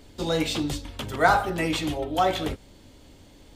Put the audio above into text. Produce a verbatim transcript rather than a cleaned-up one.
installations throughout the nation will likely